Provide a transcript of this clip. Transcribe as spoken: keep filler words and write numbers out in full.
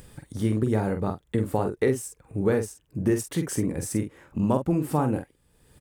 ꯌꯦꯡꯕ ꯌꯥꯔꯕ ꯏꯝꯐꯥꯜ ꯏꯁ ꯋꯦꯁꯠ ꯗꯤꯁꯇ꯭ꯔꯤꯛꯁꯤꯡ ꯑꯁꯤ ꯃꯄꯨꯡ ꯐꯥꯅ